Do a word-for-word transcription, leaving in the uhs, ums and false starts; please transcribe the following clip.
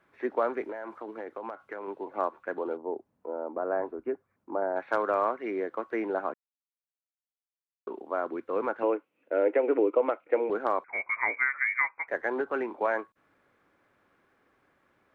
Sứ quán Việt Nam không hề có mặt trong cuộc họp tại Bộ Nội vụ uh, Ba Lan tổ chức, mà sau đó thì có tin là họ vào buổi tối mà thôi. Uh, trong cái buổi có mặt trong buổi họp cả các nước có liên quan.